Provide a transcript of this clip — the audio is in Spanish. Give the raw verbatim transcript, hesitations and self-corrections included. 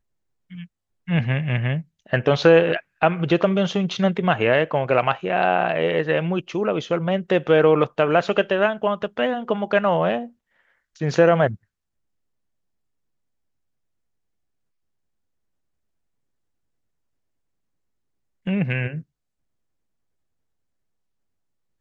Ujú, ujú. Entonces, am- yo también soy un chino antimagia, ¿eh? Como que la magia es, es muy chula visualmente, pero los tablazos que te dan cuando te pegan, como que no, ¿eh? Sinceramente. Ujú.